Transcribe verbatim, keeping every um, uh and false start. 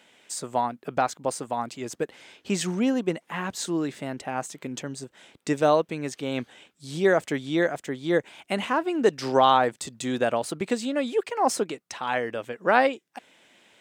savant, a basketball savant he is, but he's really been absolutely fantastic in terms of developing his game year after year after year and having the drive to do that also, because, you know, you can also get tired of it, right?